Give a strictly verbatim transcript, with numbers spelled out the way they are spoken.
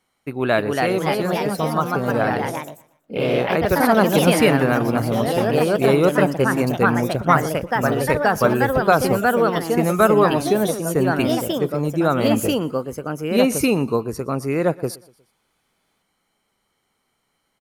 Particulares, hay emociones que son más generales. Eh, hay personas que no sienten algunas emociones y hay otras que sienten muchas más. ¿Cuál es tu caso? Sin embargo, emociones, sin embargo, emociones sentís, definitivamente. Y hay cinco que se consideran. Y hay cinco que se consideran que